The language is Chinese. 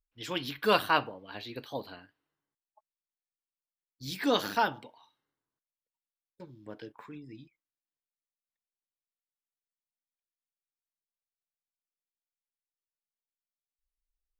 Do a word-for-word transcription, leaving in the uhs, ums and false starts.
你说一个汉堡吗？还是一个套餐？一个汉堡，这么的 crazy。